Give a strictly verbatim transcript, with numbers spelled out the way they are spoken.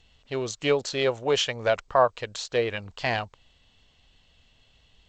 He was guilty of wishing that Park had stayed in camp.